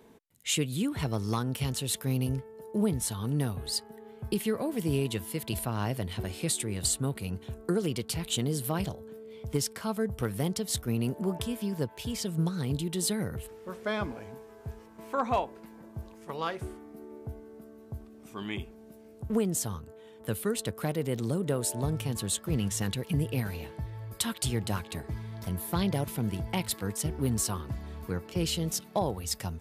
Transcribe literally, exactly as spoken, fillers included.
Should you have a lung cancer screening? Winsong knows. If you're over the age of fifty-five and have a history of smoking, early detection is vital. This covered preventive screening will give you the peace of mind you deserve. For family. For hope. For life. For me. Winsong, the first accredited low-dose lung cancer screening center in the area. Talk to your doctor and find out from the experts at Winsong, where patients always come